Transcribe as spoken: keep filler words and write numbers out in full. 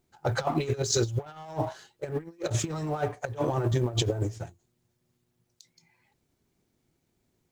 accompany this as well, and really a feeling like I don't want to do much of anything.